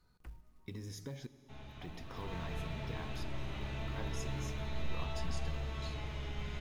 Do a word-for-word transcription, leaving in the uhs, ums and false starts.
It is especially adapted to colonizing gaps, crevices, rocks and stones.